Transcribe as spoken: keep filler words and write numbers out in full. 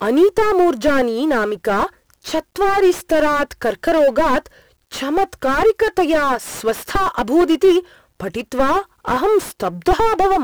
अनीता मूर्जानी नामिका चत्वारि स्तरात् कर्करोगात् चमत्कारिकतया स्वस्था अभूदिति पठित्वा अहं स्तब्धः अभवम्।